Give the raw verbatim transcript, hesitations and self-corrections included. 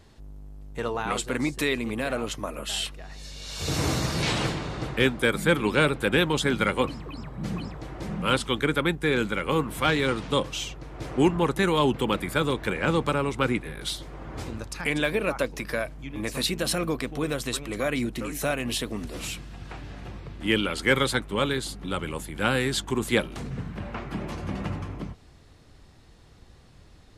Nos permite eliminar a los malos. En tercer lugar tenemos el dragón. Más concretamente el Dragon Fire dos, un mortero automatizado creado para los marines. En la guerra táctica necesitas algo que puedas desplegar y utilizar en segundos. Y en las guerras actuales la velocidad es crucial.